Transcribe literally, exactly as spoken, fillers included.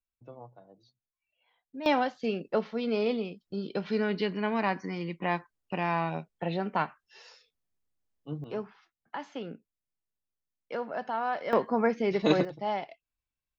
Muita vontade. Meu, assim, eu fui nele, e eu fui no Dia dos Namorados nele pra, pra, pra jantar. Eu, Uhum. assim, eu, eu tava, eu conversei depois até.